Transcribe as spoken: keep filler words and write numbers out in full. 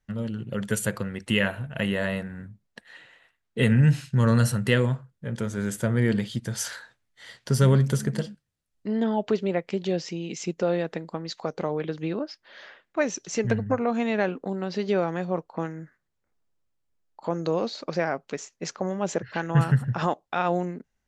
¿no? Él ahorita está con mi tía allá en, en Morona, Santiago, entonces está medio lejitos. ¿Tus abuelitos qué Mm, tal? No, pues mira que yo sí, sí todavía tengo a mis cuatro abuelos vivos. Pues siento que por Mm, lo general uno se lleva mejor con, con dos, o sea, pues es como más cercano a, a, a un,